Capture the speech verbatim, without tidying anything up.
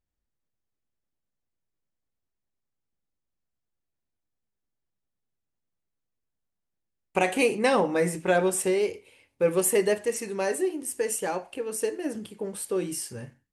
Pra quem? Não, mas pra você, para você deve ter sido mais ainda especial porque você mesmo que conquistou isso, né?